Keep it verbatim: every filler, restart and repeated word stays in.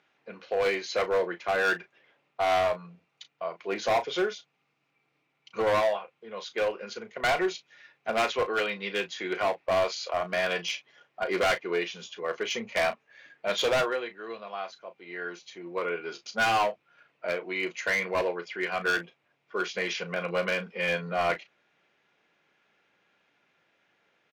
employs several retired um, uh, police officers who are all, you know, skilled incident commanders, and that's what really needed to help us uh, manage uh, evacuations to our fishing camp. And so that really grew in the last couple of years to what it is now. Uh, we've trained well over three hundred First Nation men and women in uh,